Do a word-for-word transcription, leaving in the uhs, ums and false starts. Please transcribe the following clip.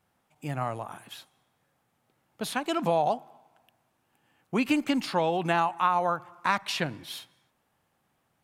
in our lives. But second of all, we can control now our actions.